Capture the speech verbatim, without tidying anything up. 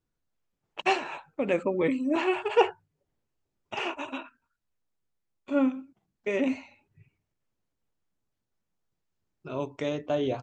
Có được không Nguyễn? Ok. Ok, Tây à?